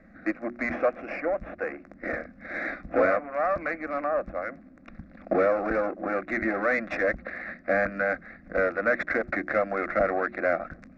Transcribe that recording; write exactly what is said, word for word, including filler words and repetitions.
It would be such a short stay. Yeah. Well, well I'll make it another time. Well, we'll we'll give you a rain check, and uh, uh, the next trip you come, we'll try to work it out.